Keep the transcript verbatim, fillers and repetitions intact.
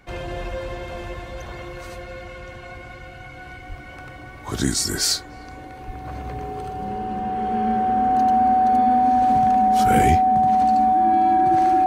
What is this? Faye?